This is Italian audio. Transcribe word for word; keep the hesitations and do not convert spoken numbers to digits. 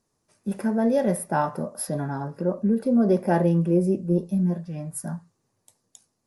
Il Cavaliere è stato, se non altro, l'ultimo dei carri inglesi di emergenza.